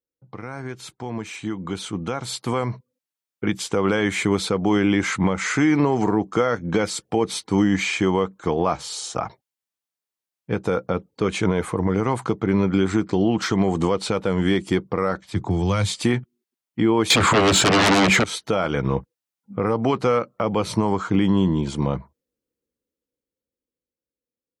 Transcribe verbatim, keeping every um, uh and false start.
правит с помощью государства, представляющего собой лишь машину в руках господствующего класса. Эта отточенная формулировка принадлежит лучшему в двадцатом веке практику власти Иосифу Виссарионовичу Сталину. Работа об основах ленинизма.